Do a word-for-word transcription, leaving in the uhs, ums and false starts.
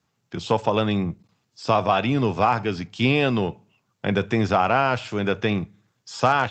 pessoal falando em Savarino, Vargas e Queno, ainda tem Zaracho, ainda tem Sacha,